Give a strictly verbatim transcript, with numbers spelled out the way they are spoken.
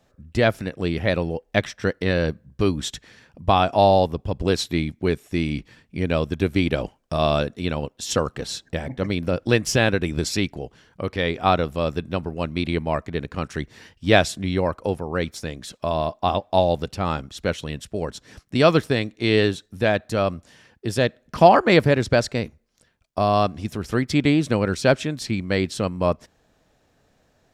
definitely had a little extra uh, boost by all the publicity with the, you know, the DeVito, uh, you know, circus act. I mean, the Linsanity, the sequel, okay, out of uh, the number one media market in the country. Yes, New York overrates things uh, all, all the time, especially in sports. The other thing is that um, is that Carr may have had his best game. Um, he threw three T Ds, no interceptions. He made some uh,